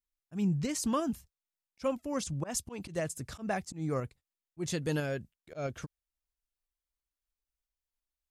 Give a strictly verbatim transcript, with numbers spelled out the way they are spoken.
I mean, this month, Trump forced West Point cadets to come back to New York, which had been a, a